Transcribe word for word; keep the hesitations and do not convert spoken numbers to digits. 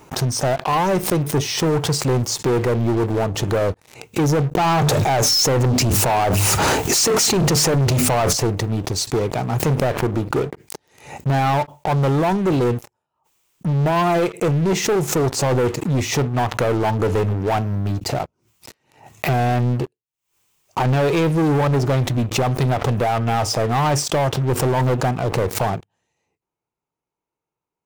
and say, I think the shortest length spear gun you would want to go is about a seventy-five, sixty to seventy-five centimeter spear gun. I think that would be good. Now, on the longer length, my initial thoughts are that you should not go longer than one meter. And I know everyone is going to be jumping up and down now saying, oh, I started with a longer gun. Okay, fine.